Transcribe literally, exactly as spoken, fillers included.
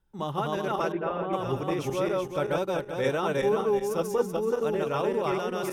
મહાનગરપાલિકા ભુવનેશ્વર, કટક, ડેહરાડૂન, સંબલપુર અને રાઉરકેલાના